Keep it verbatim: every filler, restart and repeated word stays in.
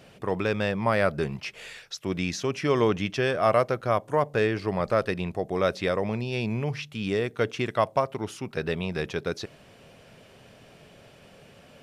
probleme mai adânci. Studii sociologice arată că aproape jumătate din populația României nu știe că circa patru sute de mii de cetățeni